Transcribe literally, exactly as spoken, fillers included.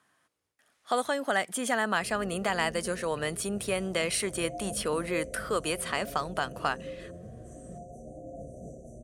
好的，欢迎回来。接下来马上为您带来的就是我们今天的世界地球日特别采访板块。